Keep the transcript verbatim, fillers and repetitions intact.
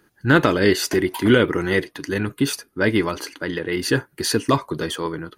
Nädala eest tiriti ülebroneeritud lennukist vägivaldselt välja reisija, kes sealt lahkuda ei soovinud.